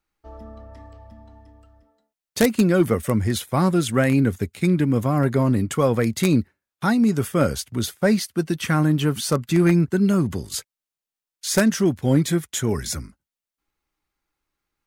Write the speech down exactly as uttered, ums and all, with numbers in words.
Taking over from his father's reign of the Kingdom of Aragon in twelve eighteen, Jaime the First was faced with the challenge of subduing the nobles. Central point of tourism.